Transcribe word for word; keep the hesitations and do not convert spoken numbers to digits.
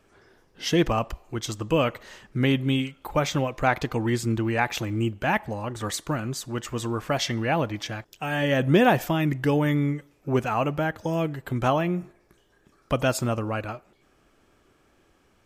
Shape Up, which is the book, made me question what practical reason do we actually need backlogs or sprints, which was a refreshing reality check. I admit I find going without a backlog compelling, but that's another write-up.